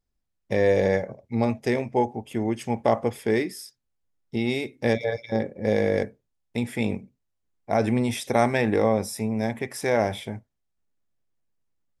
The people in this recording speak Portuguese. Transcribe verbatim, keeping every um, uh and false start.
é, manter um pouco o que o último Papa fez e, é, é, é, enfim, administrar melhor, assim, né? O que que você acha?